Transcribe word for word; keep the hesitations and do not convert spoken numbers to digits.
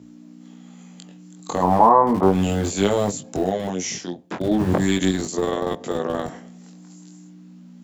команду нельзя с помощью пульверизатора